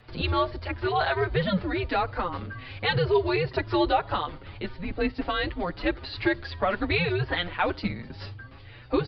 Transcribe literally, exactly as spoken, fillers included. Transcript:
Email us at Tekzilla at revision three dot com. And as always, Tekzilla dot com. It's the place to find more tips, tricks, product reviews, and how-tos.